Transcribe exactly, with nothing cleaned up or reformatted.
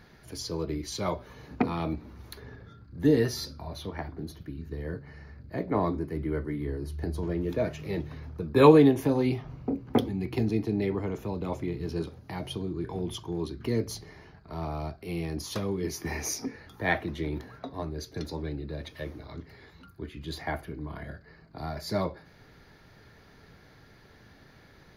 facility. So um, this also happens to be their eggnog that they do every year, this Pennsylvania Dutch. And the building in Philly, in the Kensington neighborhood of Philadelphia, is as absolutely old school as it gets. Uh, and so is this packaging on this Pennsylvania Dutch eggnog, which you just have to admire. Uh, so